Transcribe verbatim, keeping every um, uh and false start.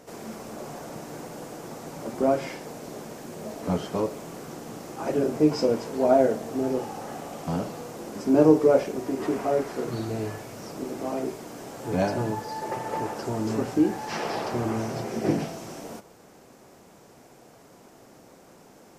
A brush. Brush-scope? I don't think so. It's wire, metal. Huh? It's a metal brush. It would be too hard for, yeah. for the body. Yeah. For feet?